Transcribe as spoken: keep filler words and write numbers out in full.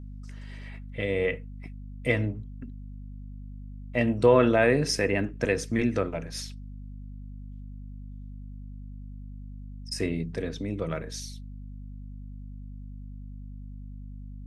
Eh, en, en dólares serían tres mil dólares. Sí, tres mil dólares.